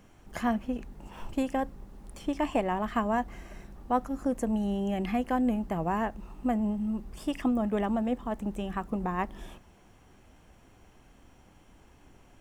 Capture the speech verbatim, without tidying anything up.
ค่ะพี่พี่ก็พี่ก็เห็นแล้วล่ะค่ะว่าว่าก็คือจะมีเงินให้ก้อนนึงแต่ว่ามันพี่คำนวณดูแล้วมันไม่พอจริงๆค่ะคุณบาส